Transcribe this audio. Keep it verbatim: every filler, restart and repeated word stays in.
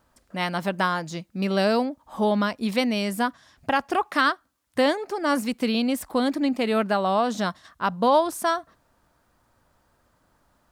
né? Na verdade, Milão, Roma e Veneza, para trocar, tanto nas vitrines quanto no interior da loja, a bolsa